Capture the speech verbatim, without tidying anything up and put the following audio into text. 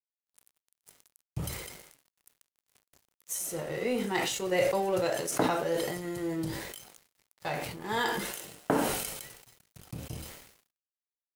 So make sure that all of it is covered in coconut.